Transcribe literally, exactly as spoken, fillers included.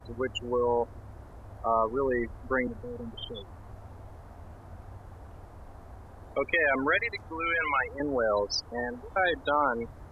which will uh, really bring the boat into shape. Okay, I'm ready to glue in my in whales, and what I had done